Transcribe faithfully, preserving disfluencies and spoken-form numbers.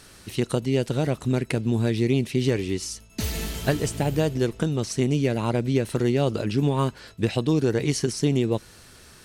في قضية غرق مركب مهاجرين في جرجس. الاستعداد للقمة الصينية العربية في الرياض الجمعة بحضور الرئيس الصيني و